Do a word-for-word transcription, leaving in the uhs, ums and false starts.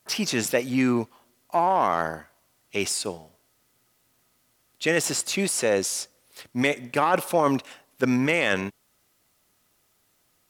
teaches that you are a soul. Genesis two says, God formed the man